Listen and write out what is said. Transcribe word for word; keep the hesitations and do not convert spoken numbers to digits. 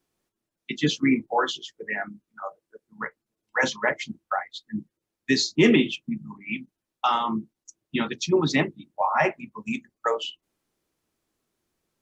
it just reinforces for them, you know, the, the re resurrection of Christ. And this image, we believe, um, you know, the tomb was empty. Why? We believe the cross